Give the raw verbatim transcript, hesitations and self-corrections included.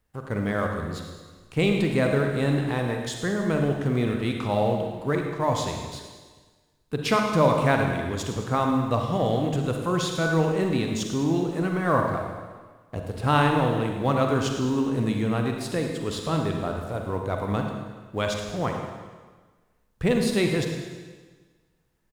African Americans came together in an experimental community called Great Crossings. The Choctaw Academy was to become the home to the first federal Indian school in America. At the time, only one other school in the United States was funded by the federal government, West Point. Penn State history